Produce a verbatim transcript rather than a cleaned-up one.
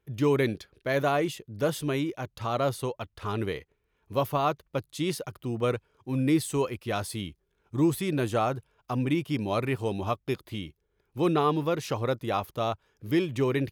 Durant پیدائش دس مئی اٹھارہ سو اٹھانوے وفات پنچیس اکتوبر انیس سو اکیاسی روسی نژاد امریکی مؤرخ و محقق تھی وہ نامور شہرت یافتہ ول ڈیورنٹ.